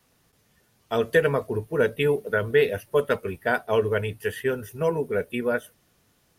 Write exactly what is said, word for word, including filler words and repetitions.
El terme corporatiu també es pot aplicar a organitzacions no lucratives.